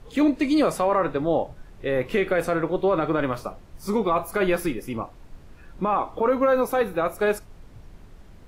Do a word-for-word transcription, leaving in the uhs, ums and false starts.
基本的には触られても、えー、警戒されることはなくなりました。すごく扱いやすいです、今。まあ、これぐらいのサイズで扱いやす